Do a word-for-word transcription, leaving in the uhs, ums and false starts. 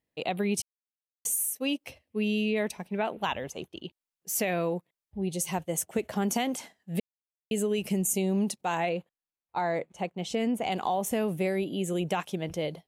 Every t- this week, we are talking about ladder safety. So we just have this quick content, very easily consumed by our technicians and also very easily documented